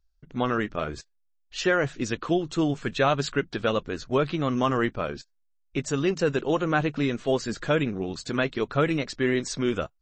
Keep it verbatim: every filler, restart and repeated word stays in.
Monorepos. Sheriff is a cool tool for JavaScript developers working on monorepos. It's a linter that automatically enforces coding rules to make your coding experience smoother.